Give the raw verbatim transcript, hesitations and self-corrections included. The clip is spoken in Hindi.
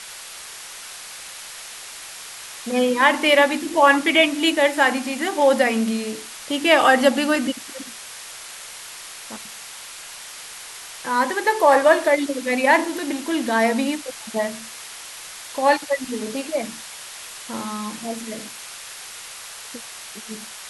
नहीं यार, तेरा भी तो कॉन्फिडेंटली कर, सारी चीजें हो जाएंगी। ठीक है, और जब भी कोई दिक्कत। हाँ तो मतलब कॉल वॉल कर लिया कर यार, तू तो बिल्कुल गायब ही हो जाता है। कॉल कर लियो, ठीक है। हाँ ऐसे।